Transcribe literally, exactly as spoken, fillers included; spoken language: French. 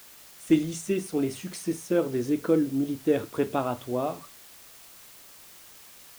Ces lycées sont les successeurs des écoles militaires préparatoires.